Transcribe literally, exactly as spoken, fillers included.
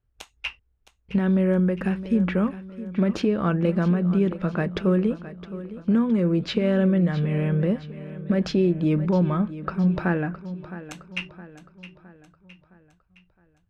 Namirembe Cathedral ma tye ot lega madit pa katoli nongo i wi cere me Namirembe ma tye idye boma Kampala.